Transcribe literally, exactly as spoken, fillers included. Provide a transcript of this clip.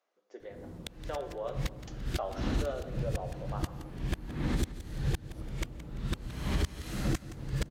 这边的，像我导师的那个老婆嘛。